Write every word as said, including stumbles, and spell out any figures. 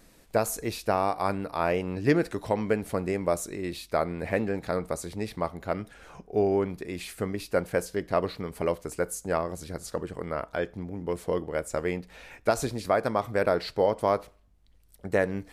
dass ich da an ein Limit gekommen bin von dem, was ich dann handeln kann und was ich nicht machen kann. Und ich für mich dann festgelegt habe, schon im Verlauf des letzten Jahres, ich hatte es glaube ich auch in einer alten Moonball-Folge bereits erwähnt, dass ich nicht weitermachen werde als Sportwart. Denn